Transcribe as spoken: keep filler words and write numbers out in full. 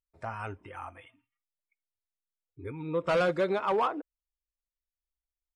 Taal ti amin. Ngem no talaga nga awan.